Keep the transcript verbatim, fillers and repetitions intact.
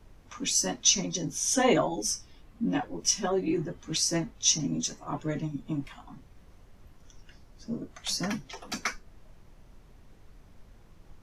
percent change in sales, and that will tell you the percent change of operating income. So the percent